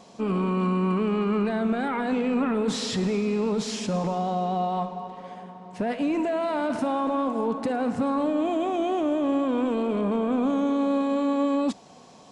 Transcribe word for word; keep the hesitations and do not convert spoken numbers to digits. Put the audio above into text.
إن مع العسر يسرا فإذا فرغت فانصب